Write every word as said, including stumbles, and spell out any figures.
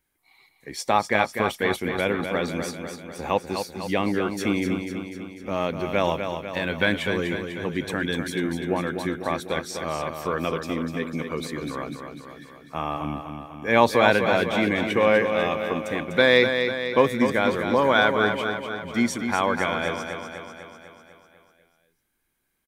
A stopgap first baseman, veteran presence to help this younger team uh, develop, and eventually he'll be turned into one or two prospects uh, for another team making a postseason run. Um, they also added uh, Ji-Man Choi uh, from Tampa Bay. Both of these guys are low average, decent power guys.